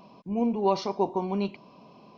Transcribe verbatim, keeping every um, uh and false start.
Mundu osoko komunikazio